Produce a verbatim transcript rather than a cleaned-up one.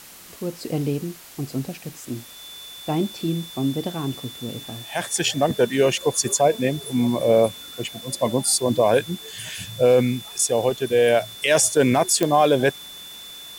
Tour zu erleben und zu unterstützen. Dein Team vom Veteranenkultur e V Herzlichen Dank, dass ihr euch kurz die Zeit nehmt, um äh, euch mit uns mal kurz zu unterhalten. Ähm, ist ja heute der erste nationale Wettbewerb